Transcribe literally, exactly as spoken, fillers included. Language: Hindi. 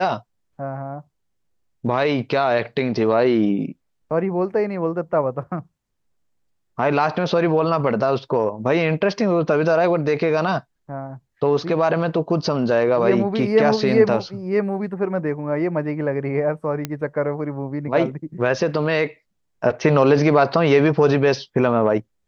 हाँ हाँ हाँ। भाई क्या एक्टिंग थी भाई। सॉरी बोलता ही नहीं, बोलता इतना बता। भाई लास्ट में सॉरी बोलना पड़ता है उसको भाई, इंटरेस्टिंग तभी तो रहा है, एक बार देखेगा ना हाँ। तो उसके बारे में तो खुद समझाएगा ये भाई मूवी कि ये क्या मूवी ये सीन था मूवी उसमें। ये मूवी तो फिर मैं देखूंगा, ये मजे की लग रही है यार, सॉरी के चक्कर में पूरी मूवी भाई निकाल दी। वैसे तुम्हें एक अच्छी नॉलेज की बात तो ये भी फौजी बेस्ड फिल्म है भाई।